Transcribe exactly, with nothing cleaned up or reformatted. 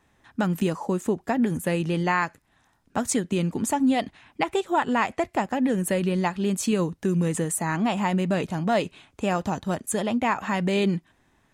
bằng việc khôi phục các đường dây liên lạc. Bắc Triều Tiên cũng xác nhận đã kích hoạt lại tất cả các đường dây liên lạc liên triều từ mười giờ sáng ngày hai mươi bảy tháng bảy theo thỏa thuận giữa lãnh đạo hai bên.